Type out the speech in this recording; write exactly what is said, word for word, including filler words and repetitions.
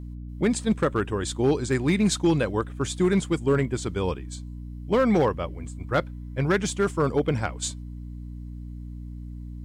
Winston Preparatory School is a leading school network for students with learning disabilities. Learn more about Winston Prep and register for an open house.